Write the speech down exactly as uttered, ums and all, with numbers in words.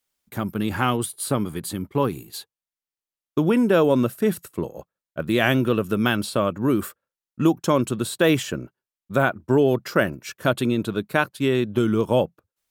The company housed some of its employees. The window on the fifth floor, at the angle of the mansard roof, looked onto the station, that broad trench cutting into the Quartier de l'Europe,